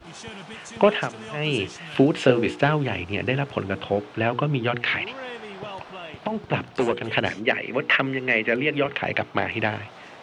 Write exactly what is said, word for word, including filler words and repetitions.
ก็ทำให้ฟู้ดเซอร์วิสเจ้าใหญ่เนี่ยได้รับผลกระทบแล้วก็มียอดขายต้องปรับตัวกันขนาดใหญ่ว่าทำยังไงจะเรียกยอดขายกลับมาให้ได้